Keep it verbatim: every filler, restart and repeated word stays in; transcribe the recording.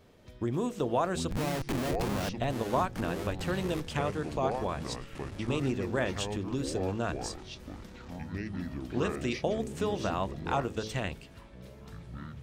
Remove the water supply connecting nut and the lock nut by turning them counterclockwise. You may need a wrench to loosen the nuts. Lift the old fill valve out of the tank.